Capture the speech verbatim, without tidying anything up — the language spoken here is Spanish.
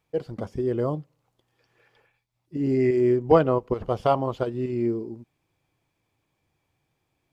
en Castilla y León. Y bueno, pues pasamos allí